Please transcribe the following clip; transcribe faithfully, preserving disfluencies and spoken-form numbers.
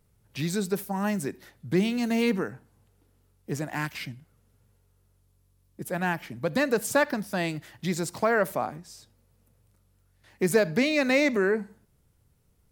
Jesus defines it. Being a neighbor is an action. It's an action. But then the second thing Jesus clarifies is that being a neighbor